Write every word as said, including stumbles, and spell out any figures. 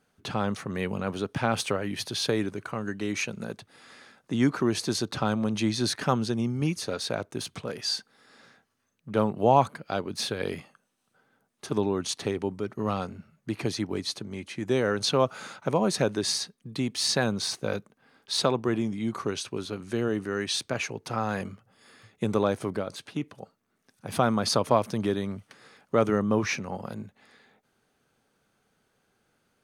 time for me. When I was a pastor, I used to say to the congregation that the Eucharist is a time when Jesus comes and he meets us at this place. Don't walk, I would say, to the Lord's table, but run, because he waits to meet you there. And so I've always had this deep sense that celebrating the Eucharist was a very, very special time in the life of God's people. I find myself often getting rather emotional, and